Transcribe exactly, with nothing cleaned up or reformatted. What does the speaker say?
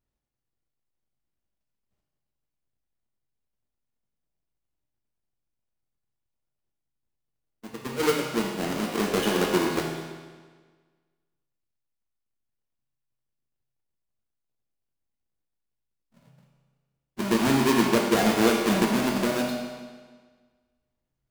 البرنامج ده بالظبط يعني هو البرنامج ده